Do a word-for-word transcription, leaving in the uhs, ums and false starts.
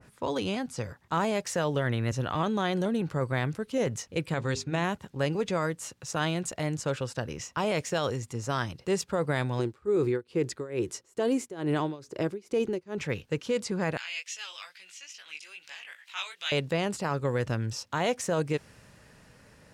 fully answer. I X L Learning is an online learning program for kids. It covers math, language arts, science, and social studies. I X L is designed. This program will improve your kids' grades. Studies done in almost every state in the country. The kids who had I X L are consistently doing better. Powered by advanced algorithms, I X L gives